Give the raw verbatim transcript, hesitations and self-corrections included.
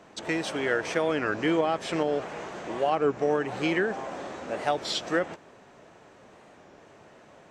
In this case, we are showing our new optional waterboard heater that helps strip